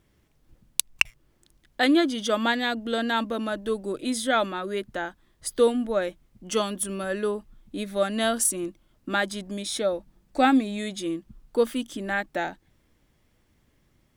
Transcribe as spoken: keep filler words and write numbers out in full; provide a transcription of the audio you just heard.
Enye dzidzɔ manyagblɔ nam be medo go Israel Mawueta, Stonebwoy, John Dumelo, Yvonne Nelson, Magid Michel, Kwame Eugene, Kofi Kinata